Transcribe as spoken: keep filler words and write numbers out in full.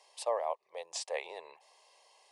Sorry out, men stay in.